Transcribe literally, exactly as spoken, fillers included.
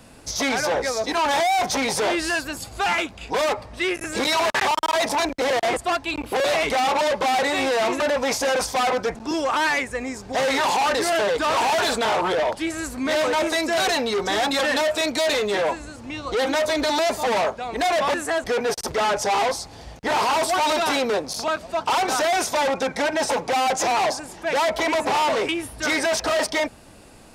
Jesus. Don't you don't have Jesus. Jesus is fake. Look. Jesus is he fake. Abides with him. He's fucking fake. God will abide in him. Literally satisfied with the blue eyes and he's blue. Hey, your heart is You're fake. Your heart is not real. Jesus is You have nothing he's good in you, man. You have nothing good in you. You have nothing to live for. You're not a goodness of God's house. You're a house what full God? of demons. I'm God? satisfied with the goodness of God's house. God came upon me. Jesus Christ came.